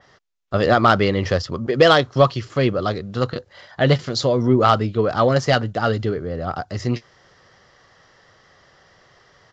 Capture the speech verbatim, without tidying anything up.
I think that might be an interesting one. A bit like Rocky three, but like look at a different sort of route how they go it. I want to see how they how they do it really. It's interesting.